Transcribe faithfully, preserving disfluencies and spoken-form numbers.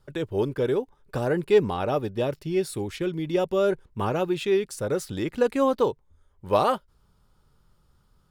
માટે ફોન કર્યો કારણ કે મારા વિદ્યાર્થીએ સોશિયલ મીડિયા પર મારા વિશે એક સરસ લેખ લખ્યો હતો. વાહ!